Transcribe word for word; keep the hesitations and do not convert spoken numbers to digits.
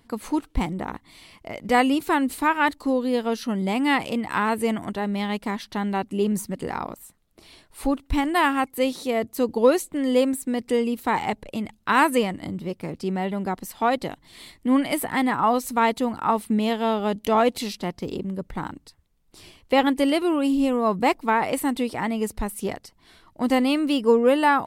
Foodpanda. Da liefern Fahrradkuriere schon länger in Asien und Amerika Standard-Lebensmittel aus. Foodpanda hat sich äh, zur größten Lebensmittelliefer-App in Asien entwickelt. Die Meldung gab es heute. Nun ist eine Ausweitung auf mehrere deutsche Städte eben geplant. Während Delivery Hero weg war, ist natürlich einiges passiert. Unternehmen wie Gorillas